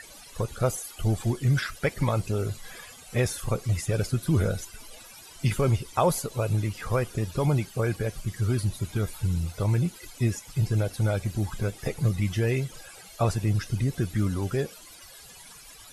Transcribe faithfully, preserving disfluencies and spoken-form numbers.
Podcast Tofu im Speckmantel. Es freut mich sehr, dass du zuhörst. Ich freue mich außerordentlich, heute Dominik Eulberg begrüßen zu dürfen. Dominik ist international gebuchter Techno-D J, außerdem studierter Biologe.